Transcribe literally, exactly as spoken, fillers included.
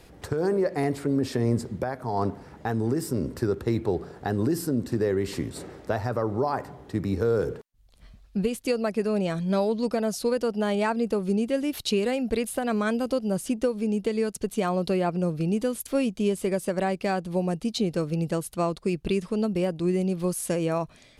Turn your answering machines back on and listen to the people and listen to their issues. They have a right to be heard. Вести од Македонија. На одлука на Советот на јавните обвинители, вчера им представна мандатот на сите обвинители од специјалното јавно обвинителство и тие сега се враќаат во матичните обвинителства, од кои претходно беа дојдени во СЈО.